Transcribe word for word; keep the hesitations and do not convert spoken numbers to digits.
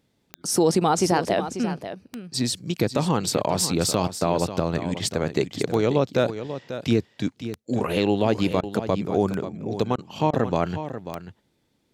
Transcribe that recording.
suosimaan sisältöön. Suosimaan sisältöön. Mm. Siis mikä siis tahansa mikä asia tahansa saattaa olla tällainen yhdistävä tekijä. Voi olla, että tietty urheilulaji vaikkapa on muutaman harvan